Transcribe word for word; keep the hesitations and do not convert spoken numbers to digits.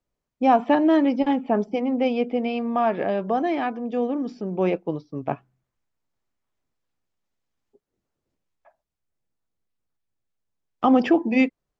Ya senden rica etsem senin de yeteneğin var. Ee, Bana yardımcı olur musun boya konusunda? Ama çok büyük.